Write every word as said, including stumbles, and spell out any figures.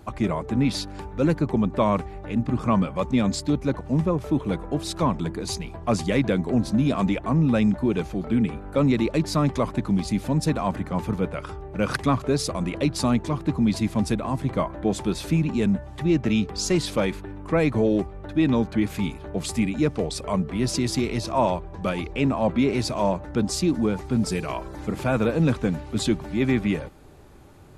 Akkurate nuus, billike kommentaar en programme wat nie aanstootlik, onwelvoeglik of skadelik is nie. As jy dink ons nie aan die aanlyn kode voldoen nie, kan jy die Uitsaai Klagtekommissie van Suid-Afrika verwittig. Rig klagtes aan die Uitsaai Klagtekommissie van Suid-Afrika, posbus vier een twee drie ses vyf, Craig Hall twee nul twee vier of stuur 'n e-pos aan b c c s a by n a b s a punt co punt za. Vir verdere inligting besoek w w w